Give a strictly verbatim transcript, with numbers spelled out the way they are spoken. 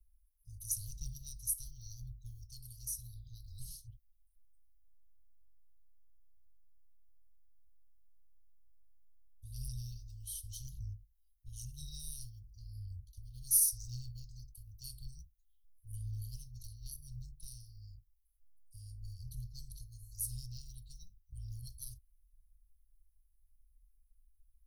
انت ساعتها بقى تستعمل العاب القوه، تجري اسرع حاجه عنه. لا لا لا، ده مش مش احنا. الجودو ده بيبقى بتبقى لابس زي بدلة كاراتيه كده، والغرض بتاع اللعبة إن أنت آه، ب- انتوا الاتنين بتبقوا في زي دايرة كده، واللي يوقع